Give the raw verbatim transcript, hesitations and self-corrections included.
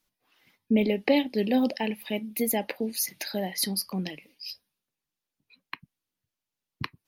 Mais le père de Lord Alfred désapprouve cette relation scandaleuse.